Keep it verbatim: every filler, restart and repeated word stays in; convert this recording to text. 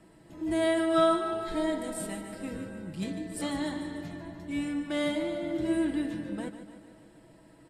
내 원하는 사큰 기자